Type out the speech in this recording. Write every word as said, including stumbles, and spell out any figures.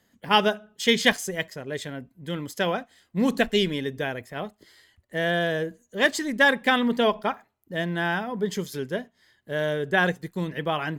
هذا شيء شخصي اكثر، ليش انا دون المستوى، مو تقييمي للدايركت. عرفت أه غير كذي الدايركت كان المتوقع، لانه بنشوف زلدة. أه دايركت بيكون عباره عن